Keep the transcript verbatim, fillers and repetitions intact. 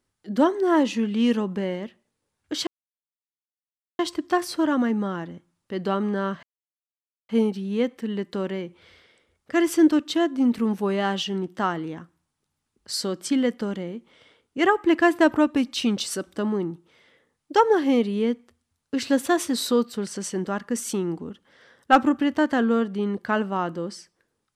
Doamna Julie Robert își aștepta sora mai mare, pe doamna Henriette Letore, care se întorcea dintr-un voiaj în Italia. Soții Letore erau plecați de aproape cinci săptămâni. Doamna Henriette își lăsase soțul să se întoarcă singur la proprietatea lor din Calvados,